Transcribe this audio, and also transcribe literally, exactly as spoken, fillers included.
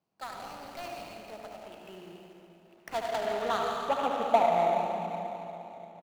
ก่อนหน้านี้ก็ยังเห็นตัวปกติดีใครจะรู้ล่ะว่าเขาคิดแบบนั้น